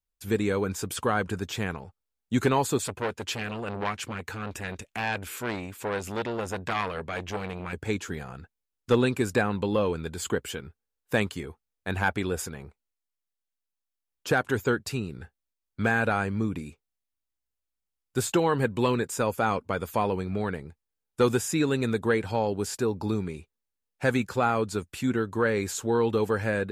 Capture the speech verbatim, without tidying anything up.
video and subscribe to the channel. You can also support the channel and watch my content ad-free for as little as a dollar by joining my Patreon. The link is down below in the description. Thank you, and happy listening. Chapter thirteen. Mad-Eye Moody. The storm had blown itself out by the following morning, though the ceiling in the great hall was still gloomy. Heavy clouds of pewter gray swirled overhead